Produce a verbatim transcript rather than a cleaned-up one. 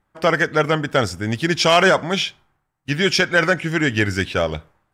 hareketlerden bir tanesi de. Nick'ini Çağrı yapmış. Gidiyor chatlerden küfür yiyor gerizekalı.